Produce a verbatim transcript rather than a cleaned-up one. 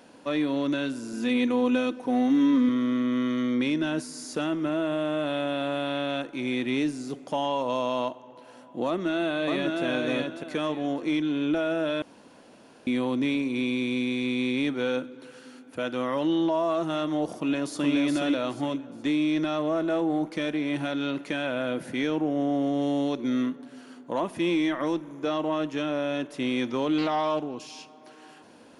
وينزل لكم من السماء رزقا وما يتذكر إلا ينيب فادعوا الله مخلصين له الدين ولو كره الكافرون رفيع الدرجات ذو العرش